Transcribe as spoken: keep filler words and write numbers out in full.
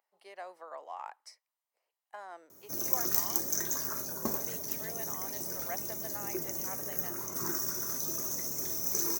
get over a lot. Um, if you are not being true and honest the rest of the night, then how do they know?